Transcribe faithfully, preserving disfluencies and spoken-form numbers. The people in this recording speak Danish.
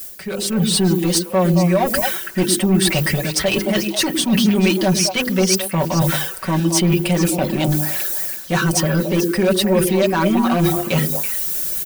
Kørsel sydvest for New York, mens du skal køre tre tusind fem hundrede kilometer stik vest for at komme til Californien. Jeg har taget begge køreture flere gange, og ja,